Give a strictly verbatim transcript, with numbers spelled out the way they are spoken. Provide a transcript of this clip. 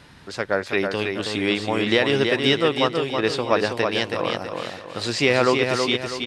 sacar créditos inclusive inmobiliarios dependiendo de cuántos ingresos vayas teniendo, ¿verdad? No sé si es algo que te